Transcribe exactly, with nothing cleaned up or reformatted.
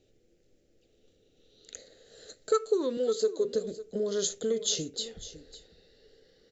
какую музыку ты можешь включить